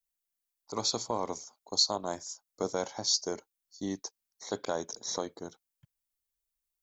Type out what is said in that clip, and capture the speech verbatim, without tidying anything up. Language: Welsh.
Dros y ffordd, gwasanaeth, byddai'r rhestr, hyd, llygaid, Lloegr.